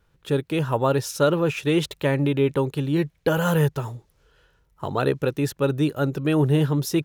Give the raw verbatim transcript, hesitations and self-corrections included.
Picture के हमारे सर्वश्रेष्ठ कैंडिडेटों के लिए डरा रहता हूँ। हमारे प्रतिस्पर्धी अंत में उन्हें हमसे